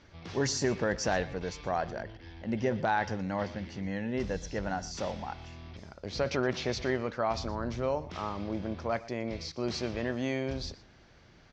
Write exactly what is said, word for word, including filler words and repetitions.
We're super excited for this project and to give back to the Northman community that's given us so much. Yeah, there's such a rich history of lacrosse in Orangeville. Um, we've been collecting exclusive interviews.